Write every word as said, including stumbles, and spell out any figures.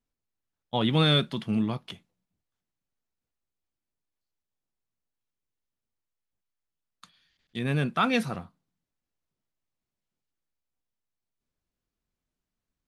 어, 이번에 또 동물로 할게. 얘네는 땅에 살아.